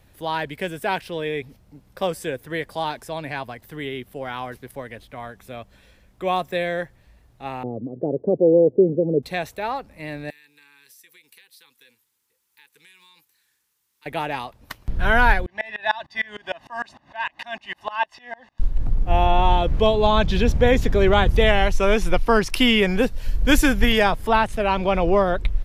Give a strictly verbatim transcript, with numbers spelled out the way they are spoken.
fly because it's actually close to three o'clock, so I only have like three, four hours before it gets dark. So go out there. Um, I've got a couple little things I'm going to test out, and then uh, see if we can catch something. At the minimum, I got out. All right, we made it out to the first backcountry flats here. Uh, boat launch is just basically right there. So this is the first key, and this this is the uh, flats that I'm going to work.